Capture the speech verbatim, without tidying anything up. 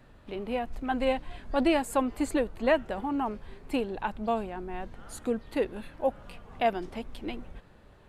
blindhet. Men det var det som till slut ledde honom till att börja med skulptur och även teckning.